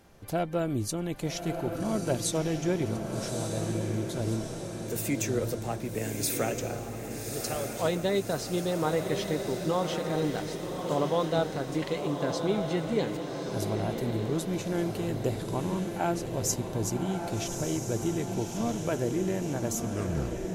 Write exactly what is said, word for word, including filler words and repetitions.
طبع میزان کشت کوکنار در سال جاری را شما در می‌گذاریم. The future of the poppy band is fragile. آینده تصمیم من کشت کوکنار شکننده است. طالبان در تطبیق این تصمیم جدی‌اند. از ولایت نیمروز می‌شنویم که دهقانان از آسیب پذیری کشت‌های بدیل کوکنار به دلیل نرسیدگی